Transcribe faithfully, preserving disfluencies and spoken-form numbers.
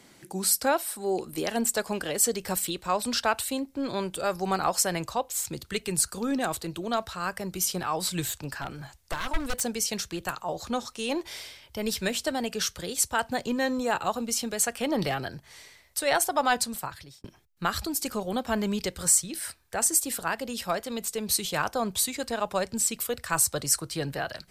Gustav, wo während der Kongresse die Kaffeepausen stattfinden und äh, wo man auch seinen Kopf mit Blick ins Grüne auf den Donaupark ein bisschen auslüften kann. Darum wird es ein bisschen später auch noch gehen, denn ich möchte meine GesprächspartnerInnen ja auch ein bisschen besser kennenlernen. Zuerst aber mal zum Fachlichen. Macht uns die Corona-Pandemie depressiv? Das ist die Frage, die ich heute mit dem Psychiater und Psychotherapeuten Siegfried Kasper diskutieren werde.